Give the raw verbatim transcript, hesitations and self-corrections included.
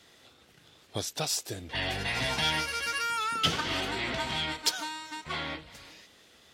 Was ist das denn?